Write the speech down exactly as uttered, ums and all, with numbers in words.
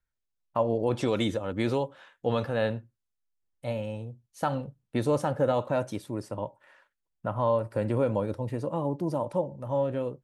好，我我举个例子好了，比如说我们可能，诶，上，比如说上课到快要结束的时候，然后可能就会某一个同学说，啊，我肚子好痛，然后就